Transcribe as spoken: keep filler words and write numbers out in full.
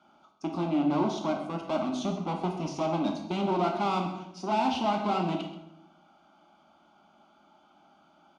To claim your no sweat first bet on Super Bowl fifty-seven, that's FanDuel dot com slash LockedOnNick.